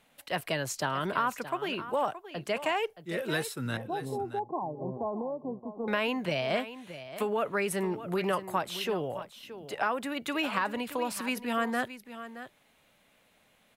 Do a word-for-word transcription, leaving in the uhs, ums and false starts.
Afghanistan, Afghanistan after probably, after what, probably, a decade? What, a decade? Yeah, less than that. Less than that. And so America's just remained there. Remained there. For what reason, For what we're, reason not quite we're sure. not quite sure. Do, oh, do we, do we, oh, have, do, any do philosophies, have any behind, philosophies that? behind that?